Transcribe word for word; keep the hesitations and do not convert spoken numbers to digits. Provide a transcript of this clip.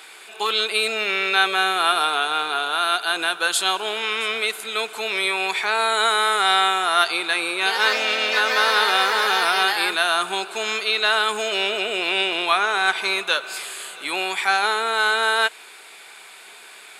قل إنما أنا بشر مثلكم يوحى إلي أنما إلهكم إله واحد يوحى